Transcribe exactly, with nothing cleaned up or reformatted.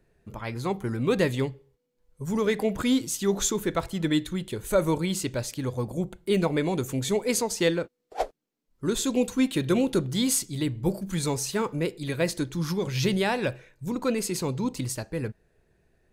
Par exemple le mode avion. Vous l'aurez compris, si Oxo fait partie de mes tweaks favoris, c'est parce qu'il regroupe énormément de fonctions essentielles. Le second tweak de mon top dix, il est beaucoup plus ancien, mais il reste toujours génial. Vous le connaissez sans doute, il s'appelle